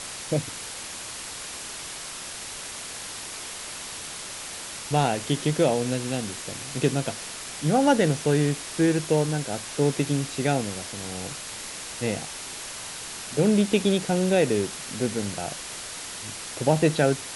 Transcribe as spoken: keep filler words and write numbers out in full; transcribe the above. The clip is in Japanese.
まあ結局は同じなんですかね。だけどなんか今までのそういうツールとなんか圧倒的に違うのが、そのね、論理的に考える部分が飛ばせちゃうっ